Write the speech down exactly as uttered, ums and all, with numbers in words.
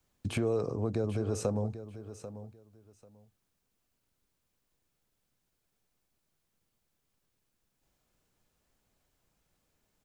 Tu as regardé récemment.